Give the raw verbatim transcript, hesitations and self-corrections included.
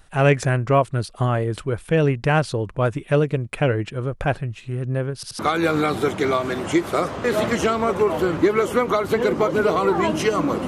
Alexandrovna's eyes were fairly dazzled by the elegant carriage of a pattern she had never seen.